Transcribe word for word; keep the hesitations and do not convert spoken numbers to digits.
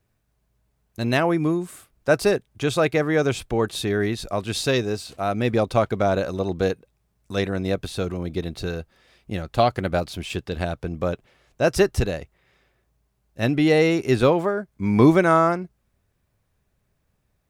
And now we move. That's it. Just like every other sports series, I'll just say this. Uh, maybe I'll talk about it a little bit later in the episode when we get into, you know, talking about some shit that happened. But that's it today. N B A is over. Moving on.